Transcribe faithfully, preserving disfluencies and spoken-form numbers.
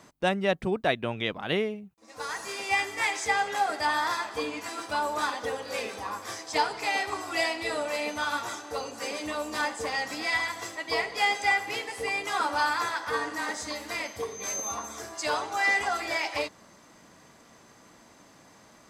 တန်ကြထိုးတိုက်တွန်းခဲ့ပါတယ်